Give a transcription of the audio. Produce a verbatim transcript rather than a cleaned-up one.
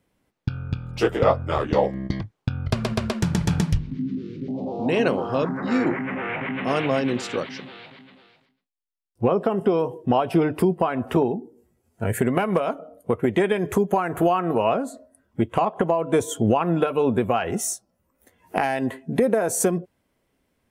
Check it out now, y'all. NanoHub U, online instruction. Welcome to module two point two. Now, if you remember, what we did in two point one was we talked about this one-level device and did a simple